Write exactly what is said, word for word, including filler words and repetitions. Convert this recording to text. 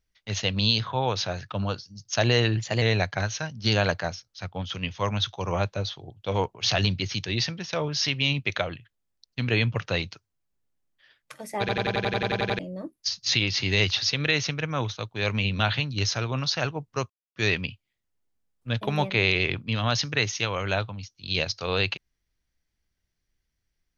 Ese mi hijo, o sea, como sale, del- sale de la casa, llega a la casa, o sea, con su uniforme, su corbata, su todo, o sea, limpiecito. Yo siempre he estado así bien impecable, siempre bien portadito. O sea, Pero, ¿no? sí, sí, de hecho, siempre, siempre me ha gustado cuidar mi imagen y es algo, no sé, algo propio de mí. No es como Entiendo. que mi mamá siempre decía o hablaba con mis tías, todo de que